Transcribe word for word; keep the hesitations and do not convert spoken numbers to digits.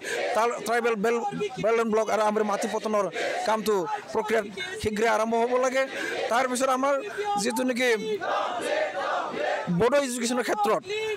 tribal bell বেলন block আৰু আমাৰ মাটি পতনৰ কামটো প্ৰক্ৰিয়া শীঘ্ৰে আৰম্ভ হ'ব লাগে তাৰপিছত আমাৰ যিটো নেকি বড়ো এডুকেশ্যনৰ ক্ষেত্ৰত